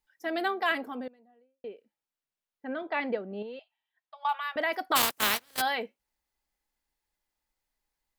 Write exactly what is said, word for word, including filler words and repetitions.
ฉันไม่ต้องการ complementary ฉันต้องการเดี๋ยวนี้ตัวมาไม่ได้ก็ต่อสายมาเลย